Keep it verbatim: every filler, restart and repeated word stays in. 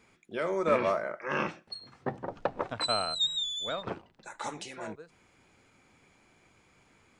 Jo, da war er. Well, now. Da kommt jemand.